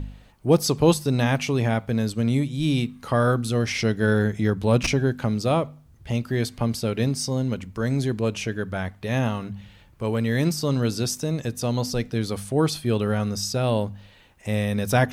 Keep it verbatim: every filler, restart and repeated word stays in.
What's supposed to naturally happen is when you eat carbs or sugar, your blood sugar comes up, pancreas pumps out insulin, which brings your blood sugar back down. But when you're insulin resistant, it's almost like there's a force field around the cell, and it's actually